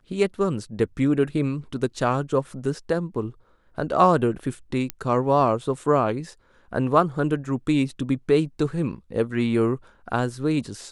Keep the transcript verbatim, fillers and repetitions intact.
He at once deputed him to the charge of this temple, and ordered fifty karwars of rice and one hundred rupees to be paid to him every year as wages.